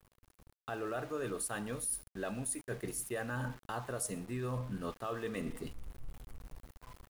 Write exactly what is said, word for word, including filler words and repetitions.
A lo largo de los años, la música cristiana ha trascendido notablemente.